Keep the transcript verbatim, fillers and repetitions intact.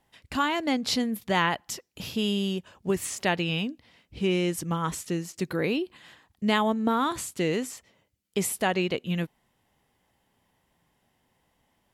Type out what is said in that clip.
Kaya mentions that he was studying his master's degree. Now, a master's is studied at university.